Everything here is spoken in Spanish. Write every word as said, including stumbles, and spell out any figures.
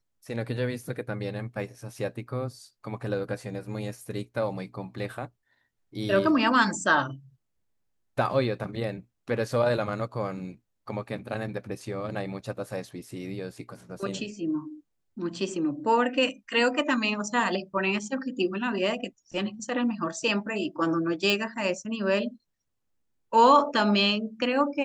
sino que yo he visto que también en países asiáticos como que la educación es muy estricta o muy compleja Creo que y muy avanzada. ta- obvio también, pero eso va de la mano con como que entran en depresión, hay mucha tasa de suicidios y cosas así, ¿no? Muchísimo, muchísimo, porque creo que también, o sea, les ponen ese objetivo en la vida de que tú tienes que ser el mejor siempre y cuando no llegas a ese nivel, o también creo que